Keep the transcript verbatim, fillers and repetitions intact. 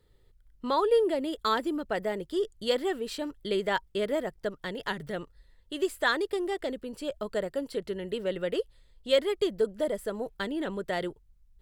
మౌలింగ్ అనే ఆదిమ పదానికి ఎర్ర విషం లేదా ఎర్ర రక్తం అని అర్థం, ఇది స్థానికంగా కనిపించే ఒక రకం చెట్టు నుండి వెలువడే ఎర్రటి దుగ్ధరసము అని నమ్ముతారు.